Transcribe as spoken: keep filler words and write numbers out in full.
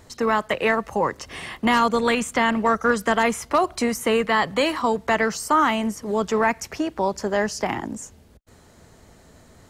throughout the airport. Now, the Laystand workers that I spoke to say that they hope better signs will direct people to their stands.